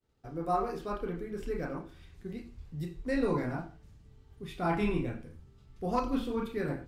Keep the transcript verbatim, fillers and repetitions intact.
मैं बार बार इस बात को रिपीट इसलिए कर रहा हूँ क्योंकि जितने लोग हैं ना वो स्टार्ट ही नहीं करते, बहुत कुछ सोच के रखते